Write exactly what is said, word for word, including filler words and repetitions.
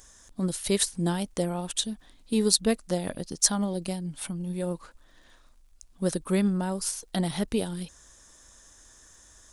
On the fifth night thereafter, he was back there at the tunnel again from New York, with a grim mouth and a happy eye.